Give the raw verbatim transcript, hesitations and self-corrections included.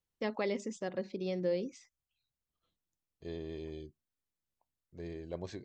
¿A cuáles se está refiriendo, Is? Eh, de la música,